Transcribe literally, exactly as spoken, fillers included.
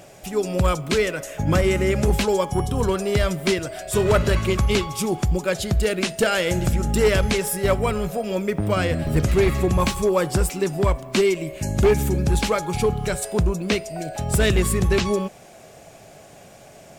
Pio muabwera maere mu flow akutulo ni amvela. So what I can eat you mukachite retire. And if you dare miss ya one mfumo mipaya. They pray for my foe, I just level up daily. Bread from the struggle, shortcuts couldn't make me. Silence in the room.